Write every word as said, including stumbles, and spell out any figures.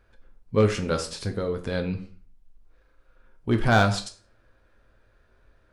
motioned us to go within. We passed